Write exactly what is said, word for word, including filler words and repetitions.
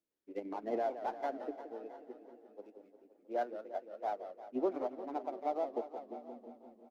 y de manera tajante puede ser un tipo de material realizado. Y bueno, la semana pasada, pues también